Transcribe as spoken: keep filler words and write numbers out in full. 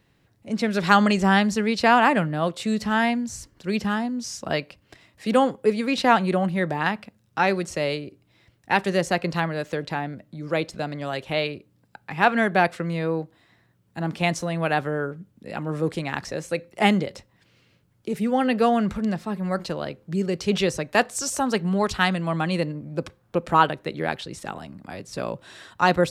In terms of how many times to reach out, I don't know, two times, three times. Like if you don't, if you reach out and you don't hear back, I would say after the second time or the third time, you write to them and you're like, hey, I haven't heard back from you and I'm canceling whatever. I'm revoking access. Like end it. If you want to go and put in the fucking work to like be litigious, like that just sounds like more time and more money than the, the product that you're actually selling, right? So I personally